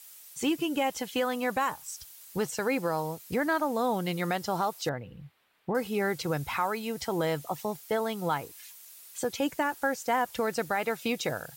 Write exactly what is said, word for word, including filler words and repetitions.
so you can get to feeling your best. With Cerebral, you're not alone in your mental health journey. We're here to empower you to live a fulfilling life. So take that first step towards a brighter future